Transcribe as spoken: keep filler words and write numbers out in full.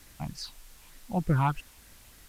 lines, or perhaps